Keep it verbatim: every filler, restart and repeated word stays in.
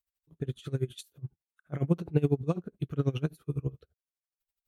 перед человечеством, а работать на его благо и продолжать свой род.